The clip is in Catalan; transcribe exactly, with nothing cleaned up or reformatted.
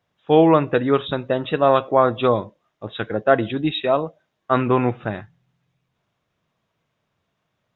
Fou l'anterior sentència de la qual jo, el secretari judicial, en dono fe.